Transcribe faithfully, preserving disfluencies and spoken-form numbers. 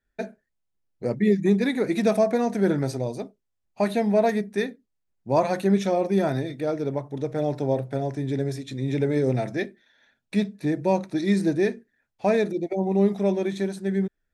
Ya bildiğin direkt iki defa penaltı verilmesi lazım. Hakem VAR'a gitti. VAR hakemi çağırdı yani. Geldi de bak burada penaltı var. Penaltı incelemesi için incelemeyi önerdi. Gitti, baktı, izledi. Hayır dedi, ben bunu oyun kuralları içerisinde bir